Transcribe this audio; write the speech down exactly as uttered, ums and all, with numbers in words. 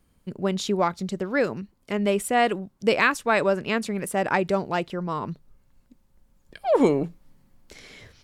when she walked into the room. And they said, they asked why it wasn't answering, and it said, "I don't like your mom." Oh.